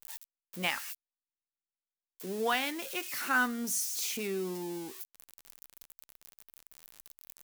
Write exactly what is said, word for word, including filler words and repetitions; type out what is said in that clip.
Now, when it comes to